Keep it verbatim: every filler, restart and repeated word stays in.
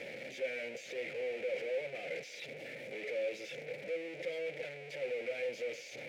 giant stakeholder for our hearts, because they don't until realize us